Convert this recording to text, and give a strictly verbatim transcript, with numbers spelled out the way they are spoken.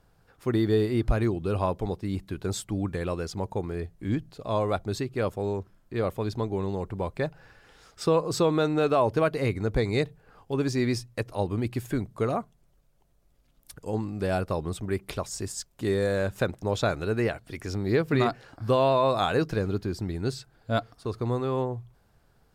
Fordi vi i perioder har på en måte gitt ut en stor del av det som har kommet ut av rapmusikk, i hvert fall, i hvert fall hvis man går noen år tilbake. Så, så, men det har alltid vært egne penger, og det vil si hvis et album ikke funker da, om det er et album som blir klassisk eh, femten år senere, det hjelper ikke så mye, fordi Nei. Da er det jo tre hundre tusen minus. Ja. Så skal man jo